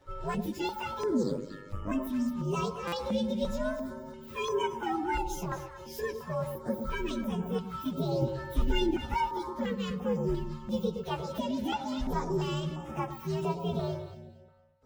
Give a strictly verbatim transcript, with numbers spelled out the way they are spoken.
Want to try something new? Want to meet like-minded individuals? Sign up for a workshop, short course, or online center today to find the perfect program for you. Visit w w w dot land dot co dot today.